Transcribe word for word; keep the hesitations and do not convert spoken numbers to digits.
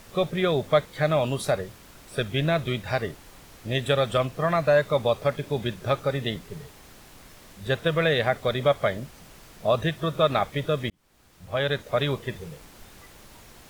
ଲୋକପ୍ରିୟ ଉପାଖ୍ୟାନ ଅନୁସାରେ ସେ ବିନା ଦ୍ୱିଧାରେ ନିଜର ଯନ୍ତ୍ରଣାଦାୟକ ବଥଟିକୁ ବିଦ୍ଧ କରିଦେଇଥିଲେ। ଯେତେବେଳେ ଏହା କରିବା ପାଇଁ ଅଧିକୃତ ନାପିତ ବି ଭୟରେ ଥରି ଉଠିଥିଲେ।